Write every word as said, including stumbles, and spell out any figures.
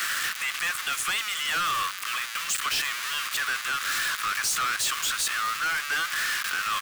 des pertes de vingt milliards pour les douze prochains mois au Canada en restauration. Ça, c'est en un an. Alors,